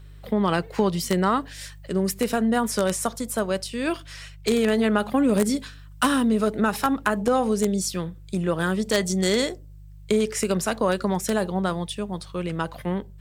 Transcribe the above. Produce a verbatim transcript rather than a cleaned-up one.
dans la cour du Sénat. Et donc Stéphane Bern serait sorti de sa voiture et Emmanuel Macron lui aurait dit « Ah, mais votre, ma femme adore vos émissions ». Il l'aurait invité à dîner et c'est comme ça qu'aurait commencé la grande aventure entre les Macron